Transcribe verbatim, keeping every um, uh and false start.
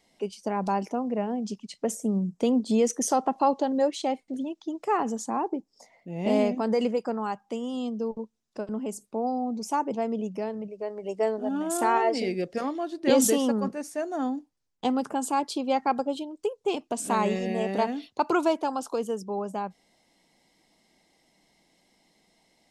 de trabalho tão grande que, tipo assim, tem dias que só tá faltando meu chefe vir aqui em casa, sabe? É. É, quando ele vê que eu não atendo, que eu não respondo, sabe? Ele vai me ligando, me ligando, me ligando, dando ah, mensagem. Amiga, pelo amor de Deus, e, assim, não deixa isso acontecer, não. É muito cansativo e acaba que a gente não tem tempo pra sair, é. né? Pra, pra aproveitar umas coisas boas da